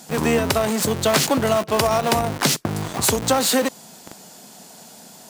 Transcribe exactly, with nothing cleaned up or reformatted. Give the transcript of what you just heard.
ਕਿਤੇ ਤਾਂ ਹੀ ਸੋਚਾਂ ਕੁੰਡਣਾ ਪਵਾ ਲਵਾਂ ਸੋਚਾਂ ਸ਼ੇਰ